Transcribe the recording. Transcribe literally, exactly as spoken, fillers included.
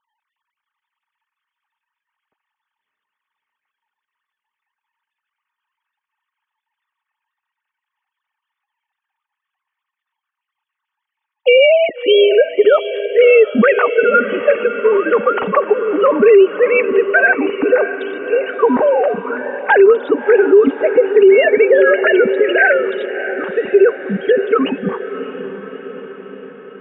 Bueno, pero aquí está el mundo, un nombre diferente para mí. Es como algo súper dulce que se le agrega a los helados. No sé si lo escuchas lo mismo.